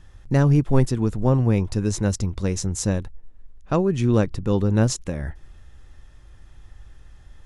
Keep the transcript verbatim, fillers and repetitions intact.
Now he pointed with one wing to this nesting place and said, "How would you like to build a nest there?"